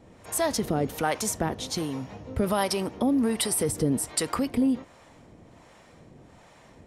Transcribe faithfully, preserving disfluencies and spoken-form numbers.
Certified Flight Dispatch Team, providing en route assistance to quickly